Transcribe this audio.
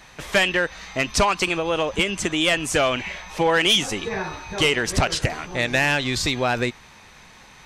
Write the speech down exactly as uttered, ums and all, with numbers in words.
defender and taunting him a little into the end zone for an easy Gators touchdown. And now you see why they